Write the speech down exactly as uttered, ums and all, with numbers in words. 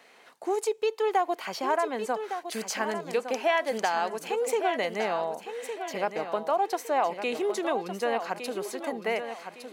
굳이 삐뚤다고 다시 하라면서 주차는 이렇게 해야 된다고 생색을 내네요. 제가 몇 번 떨어졌어야 어깨에 힘주며 운전을 가르쳐줬을 텐데